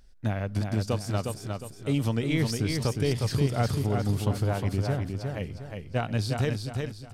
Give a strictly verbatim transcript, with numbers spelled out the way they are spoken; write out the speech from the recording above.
Nou ja, dus, nou ja, dus dat is inderdaad, dat, dat, dat, een van de eerste strategisch goed uitgevoerde moves van Ferrari dit jaar. Dit jaar. Hey, hey, ja, en het is het hele